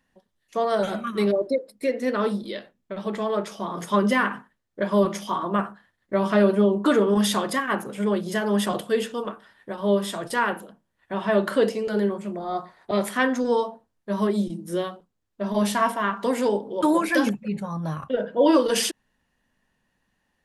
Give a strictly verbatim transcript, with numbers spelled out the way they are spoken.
装了那个电电电脑椅，然后装了床床架，然后床嘛，然后还有这种各种那种小架子，是那种宜家那种小推车嘛，然后小架子，然后还有客厅的那种什么呃餐桌，然后椅子，然后沙发，都是我我我当时都是你自己装的。对我有个室